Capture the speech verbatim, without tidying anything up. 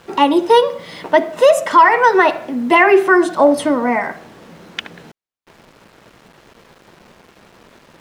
anything, but this card was my very first ultra rare.